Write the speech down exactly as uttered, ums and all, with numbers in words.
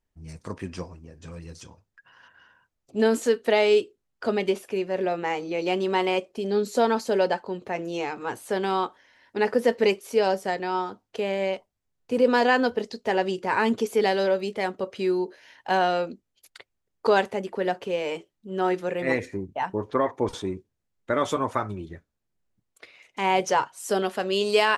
È proprio gioia, gioia, gioia. Non saprei come descriverlo meglio. Gli animaletti non sono solo da compagnia, ma sono una cosa preziosa, no, che ti rimarranno per tutta la vita, anche se la loro vita è un po' più, uhm, corta di quello che noi vorremmo Eh che sì, sia. purtroppo sì, però sono famiglia. Eh già, sono famiglia